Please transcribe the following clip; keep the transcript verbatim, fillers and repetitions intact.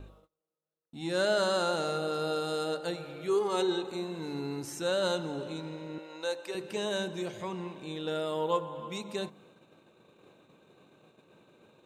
يا أيها الإنسان إنك كادح إلى ربك